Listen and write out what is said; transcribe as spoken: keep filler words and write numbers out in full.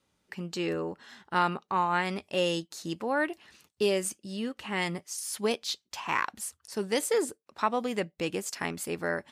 can do um, on a keyboard is you can switch tabs. So this is probably the biggest time saver